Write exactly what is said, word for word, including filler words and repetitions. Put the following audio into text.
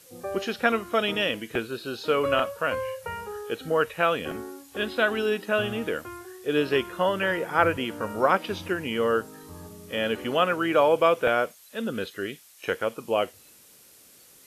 which is kind of a funny name because this is so not French. It's more Italian, and it's not really Italian either. It is a culinary oddity from Rochester, New York, and if you want to read all about that and the mystery, check out the blog.